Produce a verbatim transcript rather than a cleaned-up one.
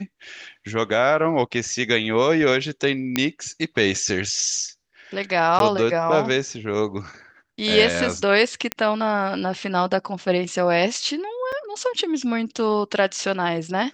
jogaram, o O K C ganhou e hoje tem Knicks e Pacers. Tô Legal, doido pra legal. ver esse jogo. E É, esses as- dois que estão na, na final da Conferência Oeste não, é- não são times muito tradicionais, né?